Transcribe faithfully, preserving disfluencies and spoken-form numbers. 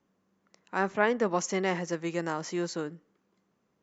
I am flying to Botswana as a vegan now see you soon